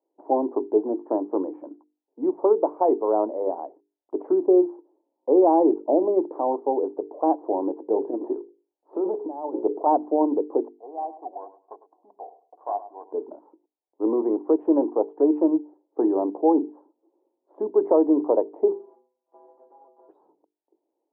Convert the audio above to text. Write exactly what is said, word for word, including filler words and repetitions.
platform for business transformation. You've heard the hype around A I. The truth is, A I is only as powerful as the platform it's built into. ServiceNow is the platform that puts A I to work for the people across your business, removing friction and frustration for your employees, supercharging productivity